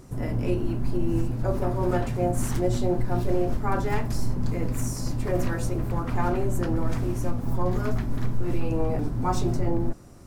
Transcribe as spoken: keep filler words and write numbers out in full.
an A E P Oklahoma Transmission Company project. It's traversing four counties in northeast Oklahoma, including Washington,